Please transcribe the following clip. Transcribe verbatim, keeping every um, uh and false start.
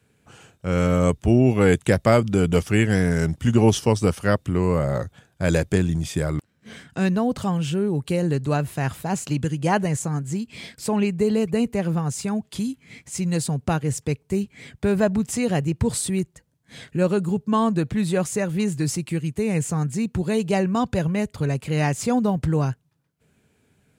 euh, pour être capable de, d'offrir une plus grosse force de frappe là, à, à l'appel initial. Un autre enjeu auquel doivent faire face les brigades incendie sont les délais d'intervention qui, s'ils ne sont pas respectés, peuvent aboutir à des poursuites. Le regroupement de plusieurs services de sécurité incendie pourrait également permettre la création d'emplois.